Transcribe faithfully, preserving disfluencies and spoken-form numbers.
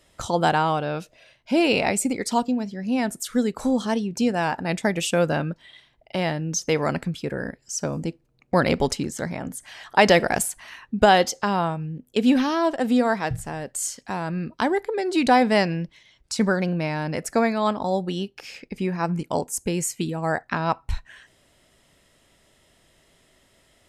call that out of, hey, I see that you're talking with your hands. It's really cool. How do you do that? And I tried to show them, and they were on a computer, so they weren't able to use their hands. I digress. But um, if you have a V R headset, um, I recommend you dive in to Burning Man. It's going on all week if you have the AltSpace V R app.